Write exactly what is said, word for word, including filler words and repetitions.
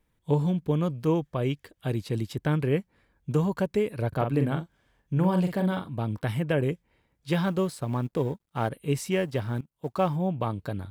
ᱚᱦᱳᱢ ᱯᱚᱱᱚᱛ ᱫᱚ ᱯᱟᱭᱤᱠ ᱟᱹᱨᱤᱪᱟᱹᱞᱤ ᱪᱮᱛᱟᱱ ᱨᱮ ᱫᱚᱦᱚ ᱠᱟᱛᱮ ᱨᱟᱠᱟᱵ ᱞᱮᱱᱟ, ᱱᱚᱣᱟ ᱞᱮᱠᱟᱱᱟᱜ ᱵᱟᱝ ᱛᱟᱦᱮᱸ ᱫᱟᱲᱮ ᱡᱟᱦᱟᱸ ᱫᱚ ᱥᱟᱢᱚᱱᱛᱚ ᱟᱨ ᱮᱥᱤᱭᱟ ᱡᱟᱦᱟᱱ ᱚᱠᱟ ᱦᱚᱸ ᱵᱟᱝ ᱠᱟᱱᱟ ᱾